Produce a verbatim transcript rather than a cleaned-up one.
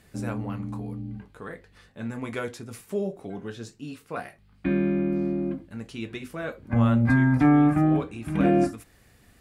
is our one chord, correct? And then we go to the four chord, which is E flat. And the key of B flat, one, two, three, four, E flat is the